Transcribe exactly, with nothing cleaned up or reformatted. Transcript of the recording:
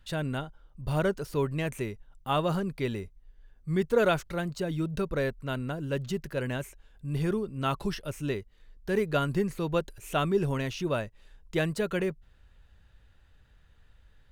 शांना भारत सोडण्याचे आवाहन केले, मित्रराष्ट्रांच्या युद्धप्रयत्नांना लज्जित करण्यास नेहरू नाखुश असले तरी गांधींसोबत सामील होण्याशिवाय त्यांच्याकडे